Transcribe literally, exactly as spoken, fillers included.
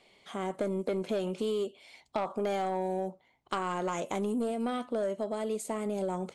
ค่ะเป็นเป็นเพลงที่ออกแนวอ่าหลายอานิเมะมากเลยเพราะว่าลิซ่าเนี่ยร้อง